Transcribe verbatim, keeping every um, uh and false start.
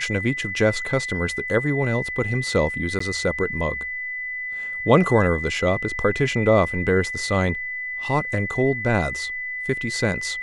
section of each of Jeff's customers that everyone else but himself use as a separate mug. One corner of the shop is partitioned off and bears the sign, Hot and Cold Baths, fifty cents.